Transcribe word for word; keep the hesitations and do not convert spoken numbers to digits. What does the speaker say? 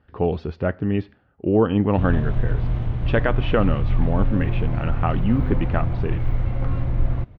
cholecystectomies, or inguinal hernia repairs. Check out the show notes for more information on how you could be compensated.